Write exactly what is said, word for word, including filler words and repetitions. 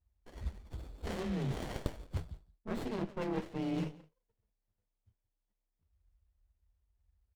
We're just going to play with the